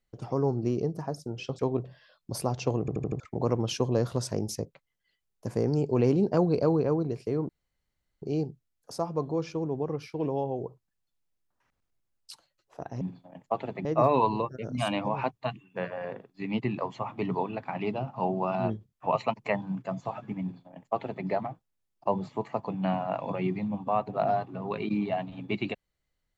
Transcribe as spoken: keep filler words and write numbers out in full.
فتحوا لهم ليه؟ انت حاسس ان الشخص شغل مصلحة شغل، مجرد ما الشغل هيخلص هينساك. انت فاهمني؟ قليلين قوي قوي قوي اللي تلاقيهم ايه، صاحبك جوه الشغل وبره الشغل هو هو. فهي فترة الج- دي اه والله يا ابني، يعني هو اه. حتى ال- زميلي اللي- او صاحبي اللي بقول لك عليه ده، هو مم. هو اصلا كان كان صاحبي من من فترة الجامعة، او بالصدفة كنا قريبين من بعض بقى، اللي هو ايه يعني بيتي